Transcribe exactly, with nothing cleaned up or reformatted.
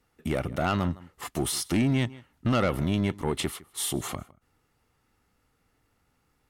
Иорданом, в пустыне, на равнине против Суфа.